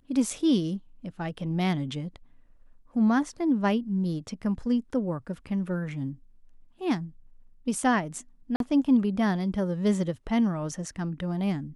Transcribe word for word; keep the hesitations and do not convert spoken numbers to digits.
It is he, if I can manage it, who must invite me to complete the work of conversion. And, besides, nothing can be done until the visit of Penrose has come to an end.